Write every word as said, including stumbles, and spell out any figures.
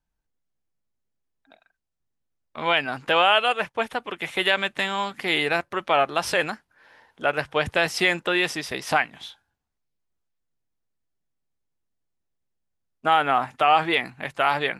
Bueno, te voy a dar la respuesta porque es que ya me tengo que ir a preparar la cena. La respuesta es ciento dieciséis años. No, no, estabas bien, estabas bien.